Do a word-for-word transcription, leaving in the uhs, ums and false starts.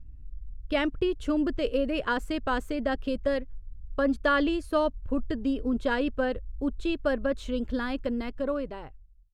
केम्प्टी छुंभ ते एह्‌दे आस्से पास्से दा खेतर पंजताली सौ फुट्ट दी ऊँचाई पर उच्ची परबत श्रृंखलाएं कन्नै घरोए दा ऐ।